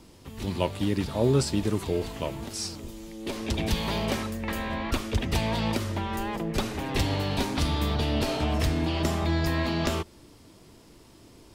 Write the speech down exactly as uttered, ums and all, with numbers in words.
und lackiere alles wieder auf Hochglanz.